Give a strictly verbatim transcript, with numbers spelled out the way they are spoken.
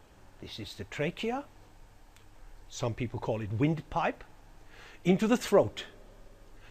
this is the trachea, some people call it windpipe, into the throat.